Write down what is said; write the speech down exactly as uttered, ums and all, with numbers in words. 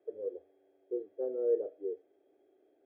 Española, Sultana de la Fiesta.